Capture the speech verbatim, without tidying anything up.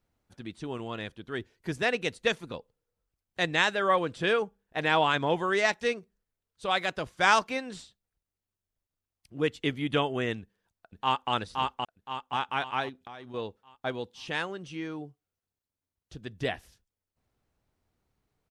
to be two and one after three, because then it gets difficult. And now they're oh and two, and now I'm overreacting. So I got the Falcons, which if you don't win, uh, honestly, I, I, I, I, I will I will challenge you to the death